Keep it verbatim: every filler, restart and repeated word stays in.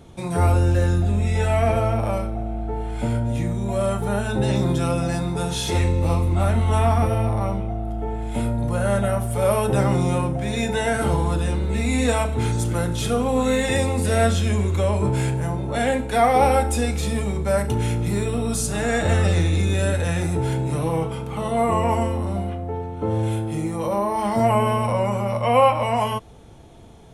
Hallelujah, you were an angel in the shape of my mom. When I fell down, you'll be there holding me up. Spread your wings as you go, and when God takes you back, He'll say, yeah, you're home.